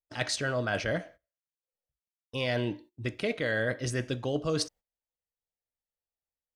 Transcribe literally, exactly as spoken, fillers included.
external measure. And the kicker is that the goalpost